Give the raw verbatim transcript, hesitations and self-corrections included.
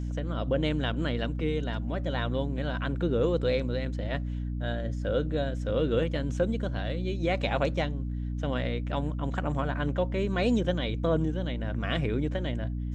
sẽ nói bên em làm cái này làm kia, làm mới cho làm luôn, nghĩa là anh cứ gửi qua tụi em, tụi em sẽ uh, sửa sửa gửi cho anh sớm nhất có thể với giá cả phải chăng. Xong rồi ông ông khách ông hỏi là anh có cái máy như thế này, tên như thế này nè, mã hiệu như thế này nè,